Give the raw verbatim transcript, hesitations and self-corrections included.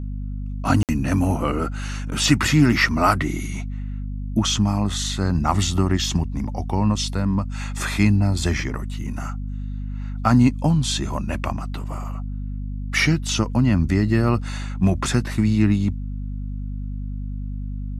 Ani nemohl, jsi příliš mladý. Usmál se navzdory smutným okolnostem Vchyna ze Žirotína. Ani on si ho nepamatoval. Vše, co o něm věděl, mu před chvílí